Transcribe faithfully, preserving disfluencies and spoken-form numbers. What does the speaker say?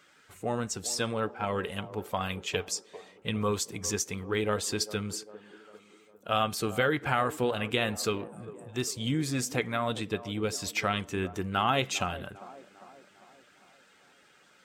performance of similar powered amplifying chips in most existing radar systems. Um, so very powerful. And again, so this uses technology that the U S is trying to deny China.